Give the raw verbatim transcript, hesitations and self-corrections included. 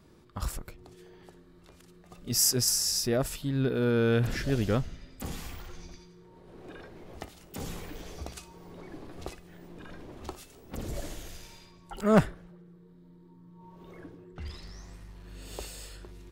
Ach, fuck. Ist es sehr viel äh, schwieriger. Ah.